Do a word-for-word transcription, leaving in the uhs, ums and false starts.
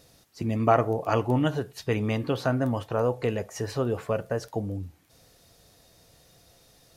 Sin embargo, algunos experimentos han demostrado que el exceso de oferta es común.